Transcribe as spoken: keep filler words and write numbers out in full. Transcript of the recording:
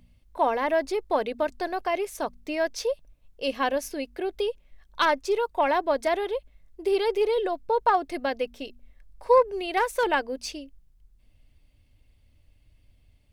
କଳାର ଯେ ପରିବର୍ତ୍ତନକାରୀ ଶକ୍ତି ଅଛି, ଏହାର ସ୍ୱୀକୃତି ଆଜିର କଳା ବଜାରରେ ଧୀରେ ଧୀରେ ଲୋପ ପାଉଥିବା ଦେଖି ଖୁବ୍ ନିରାଶ ଲାଗୁଛି।